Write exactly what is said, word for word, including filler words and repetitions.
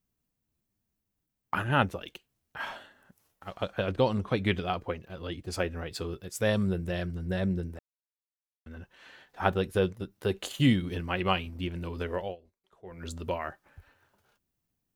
And I had like, I, I'd gotten quite good at that point at like deciding, right, so it's them, then them, then them, then them. And then I had like the, the, the queue in my mind, even though they were all corners of the bar.